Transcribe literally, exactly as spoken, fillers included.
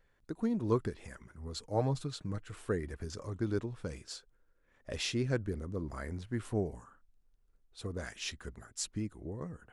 The Queen looked at him and was almost as much afraid of his ugly little face as she had been of the lion's before, so that she could not speak a word.